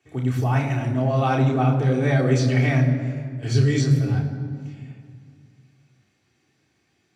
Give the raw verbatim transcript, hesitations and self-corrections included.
when you fly, and I know a lot of you out there there raising your hand, there's a reason for that.